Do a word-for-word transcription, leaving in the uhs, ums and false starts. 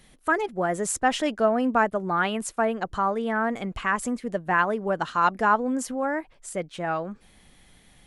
Fun it was, especially going by the lions fighting Apollyon and passing through the valley where the hobgoblins were, said Joe.